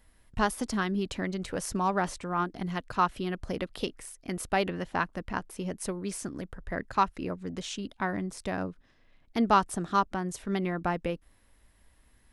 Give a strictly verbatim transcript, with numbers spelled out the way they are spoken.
Past the time, he turned into a small restaurant and had coffee and a plate of cakes, in spite of the fact that Patsy had so recently prepared coffee over the sheet iron stove and bought some hot buns from a nearby bakery.